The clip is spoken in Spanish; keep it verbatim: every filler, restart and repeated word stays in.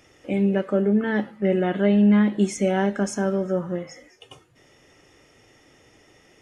en la columna de la reina y se ha casado dos veces.